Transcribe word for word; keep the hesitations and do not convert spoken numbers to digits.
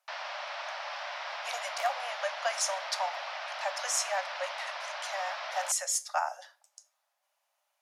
Il est le dernier représentant du patriciat républicain ancestral.